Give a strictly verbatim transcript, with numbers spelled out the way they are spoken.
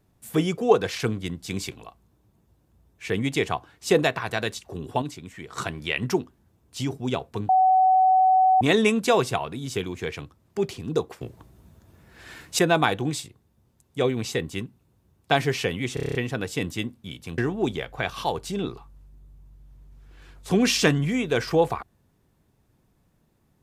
飞过的声音惊醒了。沈玉介绍，现在大家的恐慌情绪很严重，几乎要崩。年龄较小的一些留学生不停地哭。现在买东西要用现金，但是沈玉身上的现金已经食物也快耗尽了。从沈玉的说法，